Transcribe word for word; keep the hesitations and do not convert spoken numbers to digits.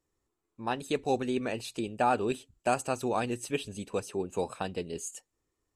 Manche Probleme entstehen dadurch, dass da so eine Zwischensituation vorhanden ist.